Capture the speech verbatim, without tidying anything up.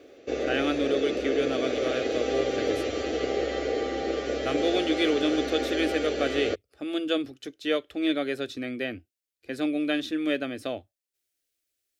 다양한 노력을 기울여 나가기로 하였다고 밝혔습니다. 남북은 육 일 오전부터 칠 일 새벽까지 판문점 북측 지역 통일각에서 진행된 개성공단 실무회담에서